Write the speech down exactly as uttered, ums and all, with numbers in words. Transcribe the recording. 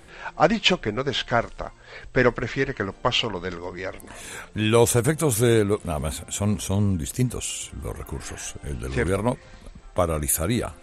Ha dicho que no descarta, pero prefiere que lo pase lo del gobierno. Los efectos de... Lo, nada más, son, son distintos los recursos. El del Cierto. Gobierno paralizaría